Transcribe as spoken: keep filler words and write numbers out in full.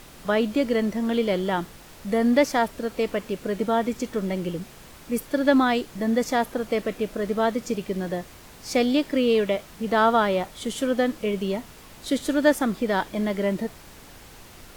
വൈദ്യഗ്രന്ഥങ്ങളിലെല്ലാം ദന്തശാസ്ത്രത്തെപ്പറ്റി പ്രതിപാദിച്ചിട്ടുണ്ടെങ്കിലും വിസ്തൃതമായി ദന്തശാസ്ത്രത്തെപ്പറ്റി പ്രതിപാദിച്ചിരിക്കുന്നത് ശല്യക്രിയയുടെ പിതാവായ ശുശ്രുതൻ എഴുതിയ ശുശ്രുത സംഹിത എന്ന ഗ്രന്ഥ